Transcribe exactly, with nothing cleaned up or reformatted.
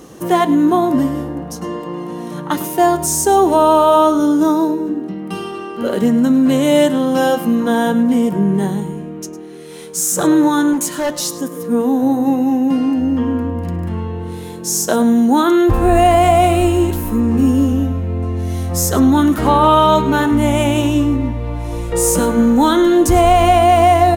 That moment I felt so all alone, but in the middle of my midnight, someone touched the throne. Someone prayed for me, someone called my name, someone dared